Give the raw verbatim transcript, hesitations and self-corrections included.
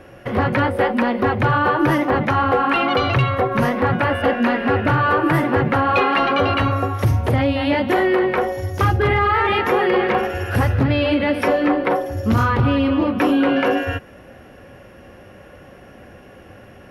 मरहबा सद मरहबा मरहबा मरहबा सद मरहबा मरहबा सैयदुल अबरार कुल खत्मे रसूल माहे मुबीन।